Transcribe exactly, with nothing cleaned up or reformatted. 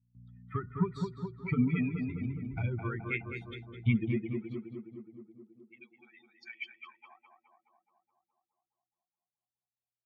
For it puts community over against individualism in a way that's actually not right.